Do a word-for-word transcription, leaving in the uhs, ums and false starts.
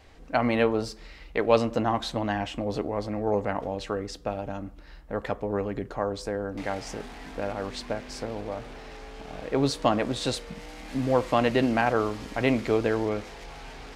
I mean, it was it wasn't the Knoxville Nationals, it wasn't a World of Outlaws race, but um, there were a couple of really good cars there and guys that, that I respect. So uh, uh, it was fun. It was just more fun. It didn't matter. I didn't go there with